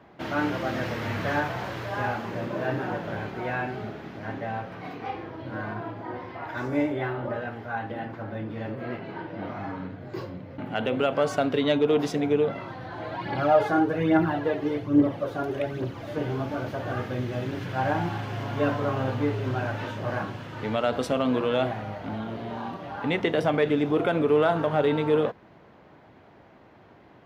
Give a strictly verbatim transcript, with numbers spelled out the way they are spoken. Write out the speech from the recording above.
Kepada pemerintah, ya mudah-mudahan ada perhatian terhadap uh, kami yang dalam keadaan kebanjiran ini. Ada berapa santrinya guru di sini guru? Kalau santri yang ada di pondok pesantren Syekh Rasat Al-Banjar ini sekarang ya kurang lebih lima ratus orang. lima ratus orang guru lah. Ya, ya. Hmm. Ini tidak sampai diliburkan guru lah untuk hari ini guru?